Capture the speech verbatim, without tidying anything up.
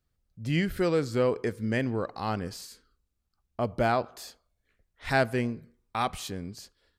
Do you feel as though if men were honest about having options,